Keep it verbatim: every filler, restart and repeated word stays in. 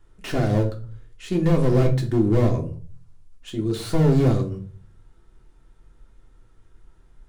child, she never liked to do wrong. She was so young.